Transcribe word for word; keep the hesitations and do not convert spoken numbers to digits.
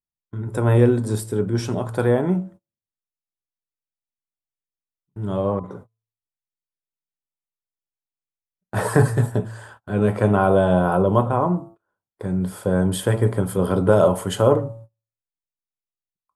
انت ميال للديستريبيوشن اكتر يعني؟ اه. انا كان على على مطعم، كان في، مش فاكر كان في الغردقة او في شرم.